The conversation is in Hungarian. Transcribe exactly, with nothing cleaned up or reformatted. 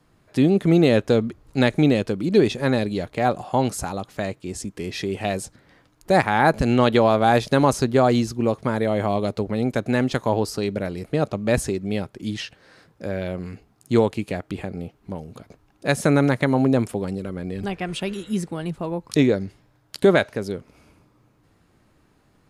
Minél többnek minél több idő és energia kell a hangszálak felkészítéséhez. Tehát nagy alvás, nem az, hogy jaj, izgulok már, jaj, hallgatók megyünk, tehát nem csak a hosszú ébrenlét miatt, a beszéd miatt is öm, jól ki kell pihenni magunkat. Ezt szerintem nekem amúgy nem fog annyira menni. Nekem se, izgulni fogok. Igen. Következő.